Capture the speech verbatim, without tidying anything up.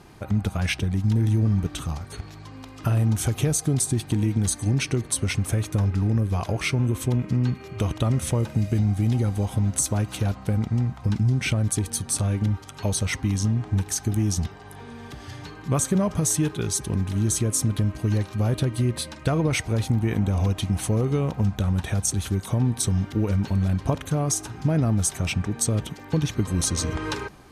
im dreistelligen Millionenbetrag. Ein verkehrsgünstig gelegenes Grundstück zwischen Vechta und Lohne war auch schon gefunden, doch dann folgten binnen weniger Wochen zwei Kehrtwenden und nun scheint sich zu zeigen, außer Spesen nichts gewesen. Was genau passiert ist und wie es jetzt mit dem Projekt weitergeht, darüber sprechen wir in der heutigen Folge und damit herzlich willkommen zum O M Online Podcast. Mein Name ist Kaschen Dutzert und ich begrüße Sie.